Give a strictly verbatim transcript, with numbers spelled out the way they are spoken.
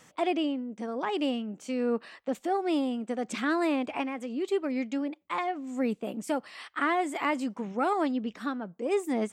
editing to the lighting to the filming to the talent. And as a YouTuber, you're doing everything. So as, as you grow and you become a business,